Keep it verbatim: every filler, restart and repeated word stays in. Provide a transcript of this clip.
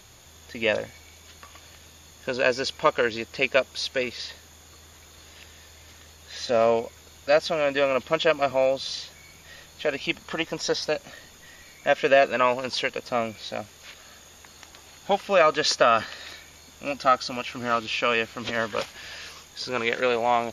together. Because as this puckers, you take up space. So that's what I'm going to do. I'm going to punch out my holes. Try to keep it pretty consistent. After that, then I'll insert the tongue. So hopefully I'll just, uh, I won't talk so much from here. I'll just show you from here. But this is going to get really long.